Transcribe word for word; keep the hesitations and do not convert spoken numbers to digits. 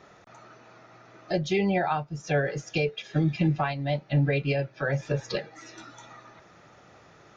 A junior officer escaped from confinement and radioed for assistance.